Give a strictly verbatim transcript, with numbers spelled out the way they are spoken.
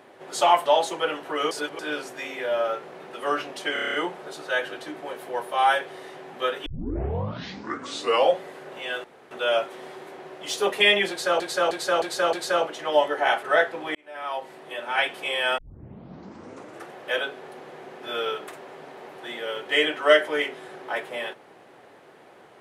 The soft's also been improved. This is the uh, the version two. This is actually two point four five, but Excel, and uh, you still can use Excel, Excel, Excel, Excel, Excel, but you no longer have directly now, and I can edit the the uh, data directly. I can